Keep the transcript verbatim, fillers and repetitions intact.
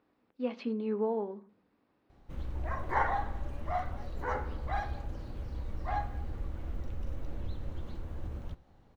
Yet he knew all.